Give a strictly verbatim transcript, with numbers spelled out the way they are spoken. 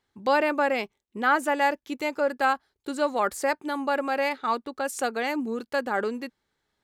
बरें बरें ना जाल्यार कितें करता तुजो वॉट्सॅप नंबर मरे हांव तुका सगळें म्हूर्त धाडून दि